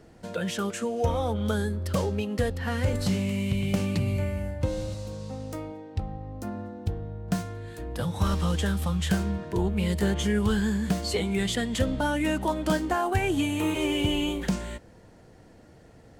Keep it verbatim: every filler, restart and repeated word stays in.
短烧出我们透明的台阶。当花炮绽放成不灭的指纹，弦乐山正把月光短大为影。